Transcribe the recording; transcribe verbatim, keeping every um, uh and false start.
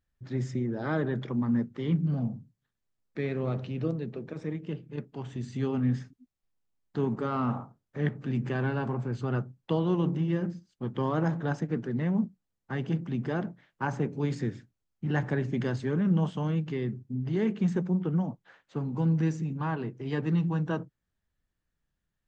electricidad, electromagnetismo, pero aquí donde toca hacer es que exposiciones, toca explicar a la profesora todos los días, sobre todas las clases que tenemos, hay que explicar, hace quizzes. Y las calificaciones no son y que diez quince puntos, no, son con decimales. Ella tiene en cuenta